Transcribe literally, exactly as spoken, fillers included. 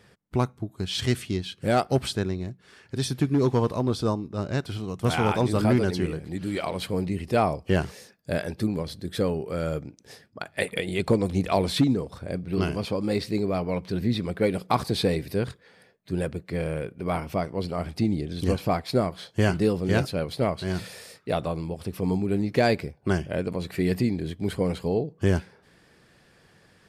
plakboeken, schriftjes, ja. opstellingen. Het is natuurlijk nu ook wel wat anders dan... dan hè, het, is, het was ja, wel wat anders dan nu natuurlijk. Nu doe je alles gewoon digitaal. Ja. Uh, en toen was het natuurlijk zo... Uh, maar en, en je kon ook niet alles zien nog. Hè. Ik bedoel, nee. er was wel de meeste dingen waren wel op televisie. Maar ik weet nog, achtenzeventig... Toen heb ik... Uh, er waren vaak... was in Argentinië. Dus het ja. was vaak 's nachts. Ja. Een deel van de ja. wedstrijd was 's nachts. Ja. ja, dan mocht ik van mijn moeder niet kijken. Nee. Uh, dan was ik veertien. Dus ik moest gewoon naar school. Ja.